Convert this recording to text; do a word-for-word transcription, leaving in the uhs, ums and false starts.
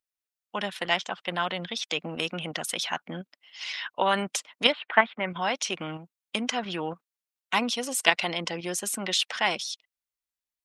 oder vielleicht auch genau den richtigen Wegen hinter sich hatten. Und wir sprechen im heutigen Interview, eigentlich ist es gar kein Interview, es ist ein Gespräch,